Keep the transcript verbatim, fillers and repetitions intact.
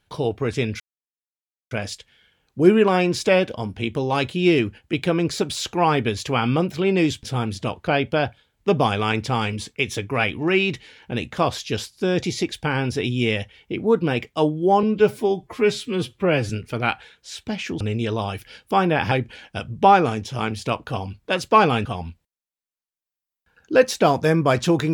corporate interest. We rely instead on people like you becoming subscribers to our monthly news Times dot paper, The Byline Times. It's a great read and it costs just thirty-six pounds a year. It would make a wonderful Christmas present for that special in your life. Find out how at byline times dot com. That's byline dot com. Let's start then by talking